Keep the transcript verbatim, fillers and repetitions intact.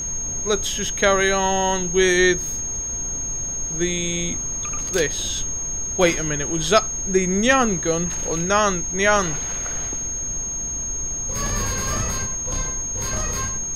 let's just carry on with the this. Wait a minute, was that the Nyan gun or Nan Nyan?